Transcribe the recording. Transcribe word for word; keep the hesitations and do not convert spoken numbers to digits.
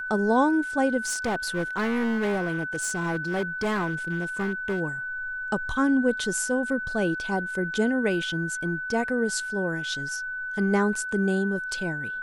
A long flight of steps with iron railing at the side led down from the front door, upon which a silver plate had for generations in decorous flourishes announced the name of Terry.